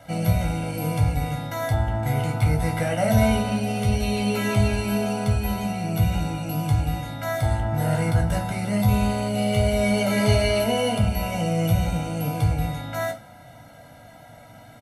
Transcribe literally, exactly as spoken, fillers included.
பிடிக்குது கடலை நரை வந்த பிறகே